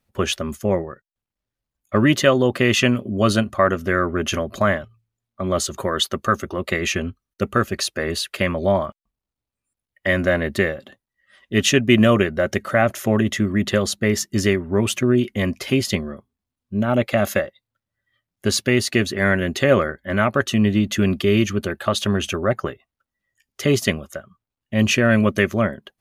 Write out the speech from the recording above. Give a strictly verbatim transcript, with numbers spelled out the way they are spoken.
push them forward. A retail location wasn't part of their original plan, unless, of course, the perfect location, the perfect space came along. And then it did. It should be noted that the Craft forty-two retail space is a roastery and tasting room, not a cafe. The space gives Aaron and Taylor an opportunity to engage with their customers directly, tasting with them, and sharing what they've learned.